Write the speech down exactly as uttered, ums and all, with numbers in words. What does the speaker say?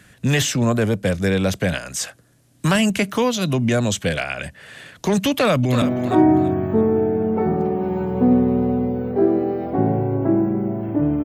Nessuno deve perdere la speranza. Ma in che cosa dobbiamo sperare? Con tutta la buona... buona